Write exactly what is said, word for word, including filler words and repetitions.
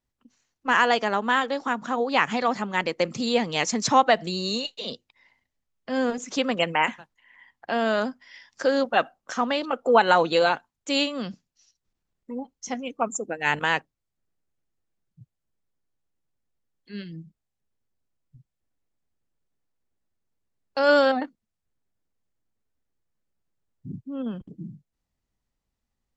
มาอะไรกับเรามากด้วยความเขาอยากให้เราทำงานเด็ดเต็มที่อย่างเงี้ยฉันชอบแบบนี้เออคิดเหมือนกันไหมเออคือแบบเขาไม่มากวนเราเยอะจริงฉันมีความสุขกับงานมากอืมเอออืม